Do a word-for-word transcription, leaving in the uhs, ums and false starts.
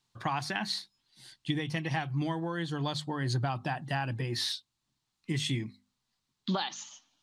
process? Do they tend to have more worries or less worries about that database issue? Less.